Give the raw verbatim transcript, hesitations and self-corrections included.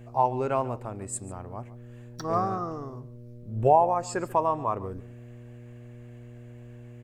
Avları anlatan resimler var. Aa. Ee, boğa başları falan var böyle.